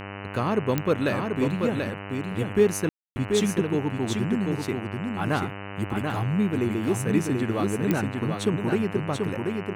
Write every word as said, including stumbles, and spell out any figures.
Car பம்பர்ல பெரிய repair செலவு பிச்சுக்கிட்டு போக போகுதுன்னு நினைச்சேன். ஆனா இப்படி கம்மி விலையிலேயே சரி செஞ்சிடுவாங்கன்னு நான் கொஞ்சம் கூட எதிர்பார்க்கல.